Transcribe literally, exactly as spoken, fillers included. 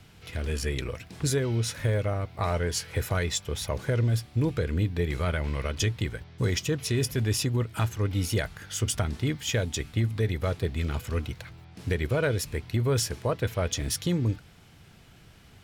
ale zeilor. Zeus, Hera, Ares, Hephaistos sau Hermes nu permit derivarea unor adjective. O excepție este, desigur, afrodiziac, substantiv și adjectiv derivate din Afrodita. Derivarea respectivă se poate face, în schimb,